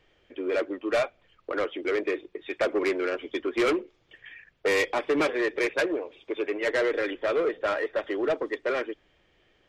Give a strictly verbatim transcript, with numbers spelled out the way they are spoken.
de la Cultura, bueno, simplemente se está cubriendo una sustitución. Eh, hace más de tres años que se tenía que haber realizado esta esta figura, porque está en la